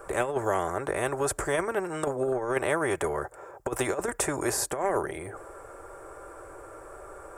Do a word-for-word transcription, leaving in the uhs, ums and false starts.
Elrond and was preeminent in the war in Eriador, but the other two Istari